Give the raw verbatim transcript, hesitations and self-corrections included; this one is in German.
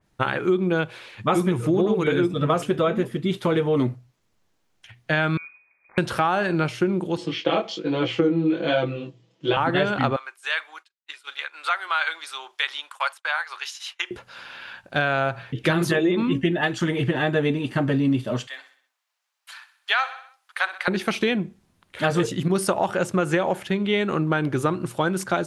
Na, irgendeine, was irgendeine Wohnung oder, irgendeine, oder was bedeutet für dich tolle Wohnung? Ähm, zentral in einer schönen großen Stadt, in einer schönen ähm, Lage, aber mit sehr gut isolierten, sagen wir mal irgendwie so Berlin-Kreuzberg, so richtig hip. Äh, ich kann Berlin, ich bin, Entschuldigung, ich bin einer der wenigen, ich kann Berlin nicht ausstehen. Ja, kann, kann ich verstehen. Also ich, ich musste auch erstmal sehr oft hingehen und meinen gesamten Freundeskreis